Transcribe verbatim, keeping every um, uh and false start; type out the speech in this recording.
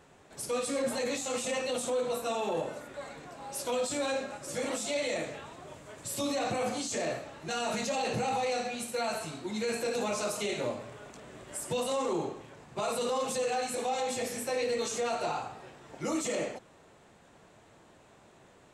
Skończyłem z najwyższą średnią szkołę podstawową. Skończyłem z wyróżnieniem studia prawnicze na Wydziale Prawa i Administracji Uniwersytetu Warszawskiego. Z pozoru bardzo dobrze realizowałem się w systemie tego świata. Ludzie!